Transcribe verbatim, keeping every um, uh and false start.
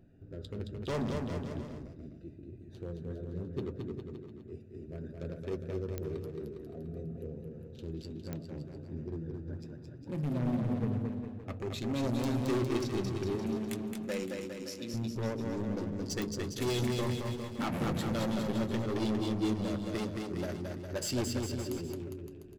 las conexiones son, que, que son realmente lo que este, van a estar afectados por el aumento solicitado del taxi. Aproximadamente es entre un veinticinco y un veintiséis por ciento aproximadamente, no tengo bien bien bien la, la, la, la ciencia.